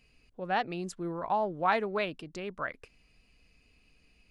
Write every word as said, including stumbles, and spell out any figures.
Well, that means we were all wide awake at daybreak.